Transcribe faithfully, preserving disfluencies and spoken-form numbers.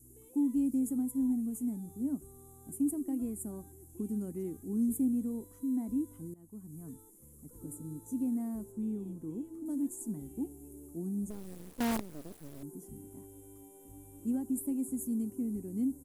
고기에 대해서만 사용하는 것은 아니고요. 생선 가게에서 고등어를 온세미로 한 마리 달라고 하면 그것은 찌개나 구이용으로 토막을 치지 말고 온전히 떠내라고 배우는 뜻입니다. 이와 비슷하게 쓸 수 있는 표현으로는